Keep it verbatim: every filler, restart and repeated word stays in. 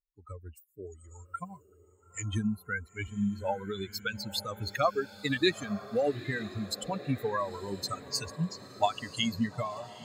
full coverage for your car. Engines, transmissions, all the really expensive stuff is covered. In addition, Waldencare includes twenty-four hour roadside assistance, lock your keys in your car,